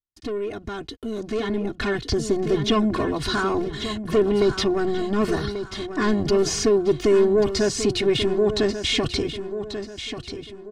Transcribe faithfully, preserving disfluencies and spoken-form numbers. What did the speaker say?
story about uh, the animal characters in the jungle, of how they relate to one another, and also with the water situation, water shortage, water shortage.